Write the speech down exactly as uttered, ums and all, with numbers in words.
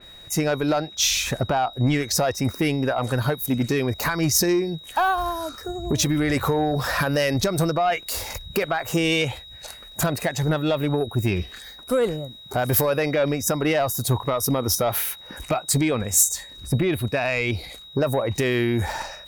Over lunch about a new exciting thing that I'm going to hopefully be doing with Cami soon. Oh, cool. Which would be really cool. And then jumped on the bike, get back here, time to catch up and have a lovely walk with you. Brilliant. Uh, before I then go and meet somebody else to talk about some other stuff. But to be honest, it's a beautiful day, love what I do,